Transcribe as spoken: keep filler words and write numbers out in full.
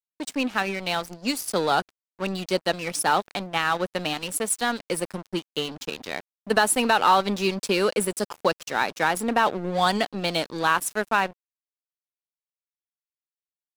between how your nails used to look when you did them yourself and now with the Mani system is a complete game changer. The best thing about Olive and June too is it's a quick dry. Dries in about one minute, lasts for five